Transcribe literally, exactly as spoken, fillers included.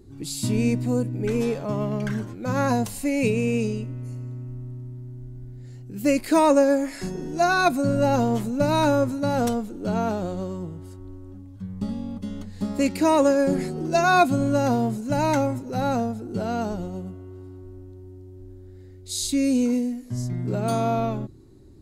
but she put me on my feet. They call her love, love, love, love, love. They call her love, love, love, love, love. She is love.